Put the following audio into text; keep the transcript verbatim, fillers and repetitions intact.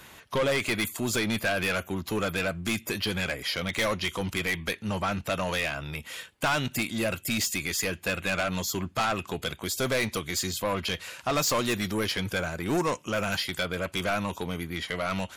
colei che diffuse in Italia la cultura della Beat Generation, che oggi compirebbe novantanove anni. Tanti gli artisti che si alterneranno sul palco per questo evento che si svolge alla soglia di due centenari. Uno, la nascita della Pivano, come vi dicevamo,